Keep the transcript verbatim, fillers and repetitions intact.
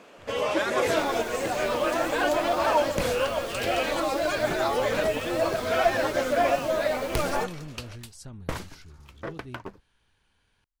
Даже самые большие взводы